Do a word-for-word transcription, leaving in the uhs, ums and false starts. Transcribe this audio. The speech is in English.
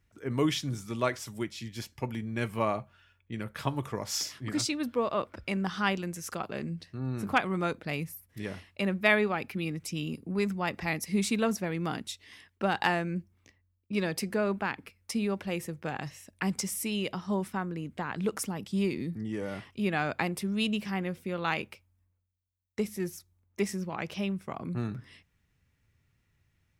emotions the likes of which you just probably never, you know, come across. Because know? She was brought up in the Highlands of Scotland. Mm. It's quite a remote place. Yeah. In a very white community with white parents who she loves very much. But, um, you know, to go back to your place of birth and to see a whole family that looks like you. Yeah. You know, and to really kind of feel like this is this is what I came from. Mm.